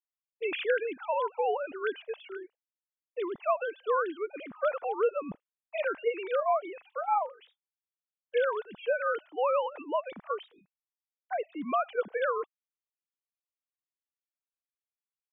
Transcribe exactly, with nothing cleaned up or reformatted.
They shared a colorful and rich history. They would tell their stories with an incredible rhythm, entertaining their audience for hours. Bear was a generous, loyal, and loving person. I see Matcha Bear